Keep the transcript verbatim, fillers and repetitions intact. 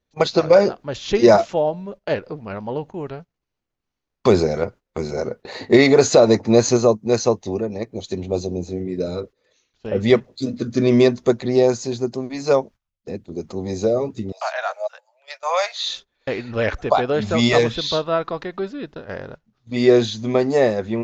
Mas também, Não, mas cheio de yeah, fome, era, era uma loucura. pois era, pois era. E o engraçado é que nessas, al- nessa altura, né, que nós temos mais ou menos a mesma idade, Sim. havia pouco entretenimento para crianças da televisão. Né? Tu da televisão tinhas o canal um e dois, E no pá, R T P dois e estava sempre a vias, dar qualquer coisita. Era. vias de manhã, havia um